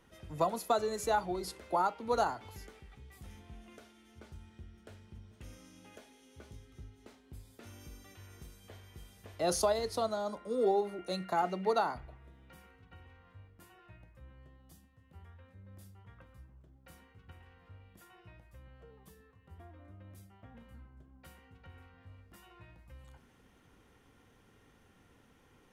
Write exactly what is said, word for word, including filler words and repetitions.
Vamos fazer nesse arroz quatro buracos. É só ir adicionando um ovo em cada buraco.